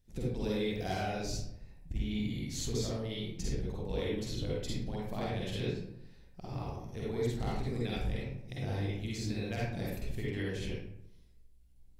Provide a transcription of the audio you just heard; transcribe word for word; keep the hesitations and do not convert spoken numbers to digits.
the blade as the Swiss Army typical blade, which is about two point five inches. Um, it weighs practically nothing, and I use it in a neck knife configuration.